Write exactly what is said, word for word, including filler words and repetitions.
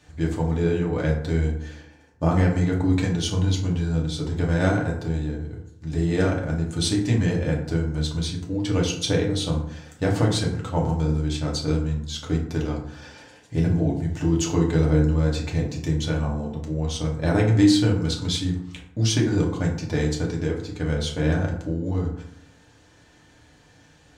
Vi har formuleret jo, at øh, mange af dem ikke er godkendte sundhedsmyndighederne, så det kan være, at øh, læger er lidt forsigtige med at øh, hvad skal man sige, bruge de resultater, som jeg for eksempel kommer med, hvis jeg har taget min skridt, eller, eller målt mit blodtryk, eller hvad det nu er, de kan, de dem, så jeg har rundt og bruger. Så er der ikke en vis, hvad skal man sige, usikkerhed omkring de data, det er derfor, de kan være svære at bruge.